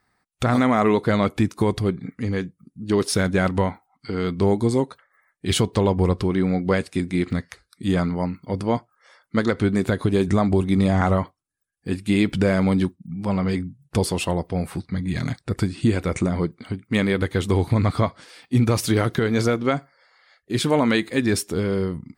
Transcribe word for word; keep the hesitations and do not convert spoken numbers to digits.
Tehát nem árulok el nagy titkot, hogy én egy gyógyszergyárba ö, dolgozok, és ott a laboratóriumokban egy-két gépnek ilyen van adva. Meglepődnétek, hogy egy Lamborghini ára egy gép, de mondjuk valamelyik doszos alapon fut meg ilyenek. Tehát, hogy hihetetlen, hogy, hogy milyen érdekes dolgok vannak a industrial környezetben. És valamelyik egyrészt ö,